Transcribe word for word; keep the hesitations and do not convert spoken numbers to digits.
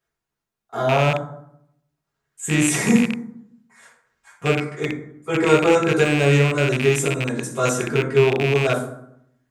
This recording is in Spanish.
Ah, sí, sí. Porque porque me acuerdo que también había una de Jason en el espacio, creo que hubo una